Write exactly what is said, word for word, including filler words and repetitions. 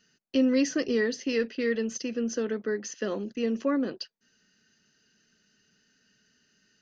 In recent years he appeared in Steven Soderbergh's film "The Informant".